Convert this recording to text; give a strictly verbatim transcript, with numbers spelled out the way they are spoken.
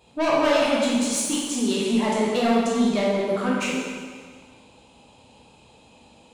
What right had you to speak to me if you had an ill deed and in the country?